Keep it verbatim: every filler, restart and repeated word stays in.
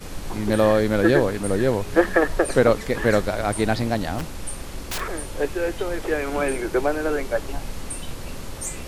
Y me lo, y me lo llevo, y me lo llevo. Pero, que, pero ¿a quién has engañado? Eso, eso me decía mi mujer, digo, ¿qué manera de engañar?